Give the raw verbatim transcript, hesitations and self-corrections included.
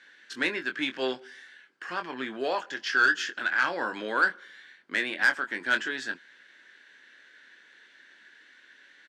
Many of the people probably walk to church an hour or more. Many African countries and